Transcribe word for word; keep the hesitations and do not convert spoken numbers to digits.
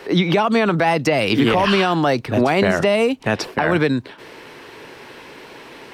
you got me on a bad day. If you yeah, called me on like Wednesday, fair. That's fair. I would have been